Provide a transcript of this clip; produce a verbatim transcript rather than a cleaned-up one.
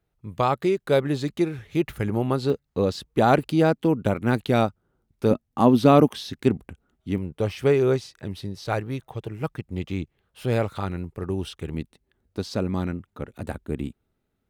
باقٕے قٲبلِ ذِکِر ہِٹ فِلمَو منٛز ٲس پیار کیا تو ڈرنا کیا تہٕ اوزارُک سکرپٹ، یِم دۄشوٕے ٲس أمۍ سٕنٛدۍ ساروِی کھۄتہٕ لۄکٕٹۍ نیٚچِوۍ سہیل خانَن پروڈیوس کٔرمٕتۍ تہٕ سلمانن کٔر اداکٲری۔